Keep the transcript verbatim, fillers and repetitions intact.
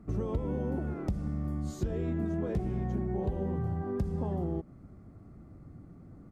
Control, Satan's waging war. Oh.